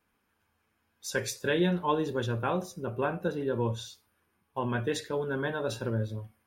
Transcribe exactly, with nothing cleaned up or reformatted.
S'extreien olis vegetals de plantes i llavors, el mateix que una mena de cervesa.